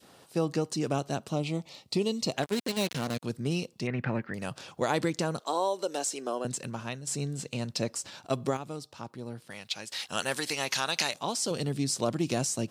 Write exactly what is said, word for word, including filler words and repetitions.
Feel guilty about that pleasure? Tune in to Everything Iconic with me, Danny Pellegrino, where I break down all the messy moments and behind-the-scenes antics of Bravo's popular franchise. On Everything Iconic, I also interview celebrity guests like